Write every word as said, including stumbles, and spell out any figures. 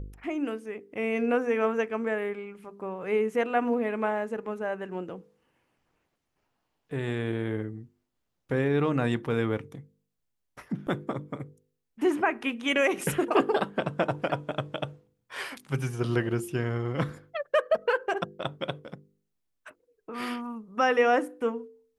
Ay, no sé, eh, no sé, vamos a cambiar el foco. Eh, ser la mujer más hermosa del mundo. Eh, pero nadie puede verte. Entonces, ¿para qué quiero eso? Pues esa es la gracia. Mm, Vale, vas tú.